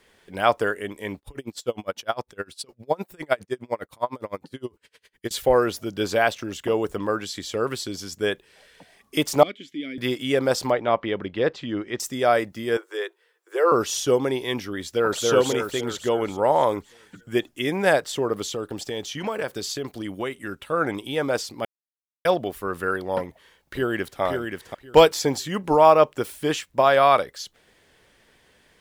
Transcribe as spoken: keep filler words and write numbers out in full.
and out there and, and putting so much out there. So one thing I did want to comment on too, as far as the disasters go with emergency services, is that it's not just the idea E M S might not be able to get to you. It's the idea that there are so many injuries, there are so many things going wrong that in that sort of a circumstance, you might have to simply wait your turn, and E M S might be available for a very long period of time. Period of time. But since you brought up the fish biotics,